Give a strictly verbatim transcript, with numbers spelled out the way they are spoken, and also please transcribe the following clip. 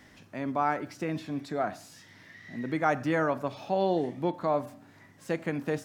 and by extension to us. And the big idea of the whole book of Second Thessalonians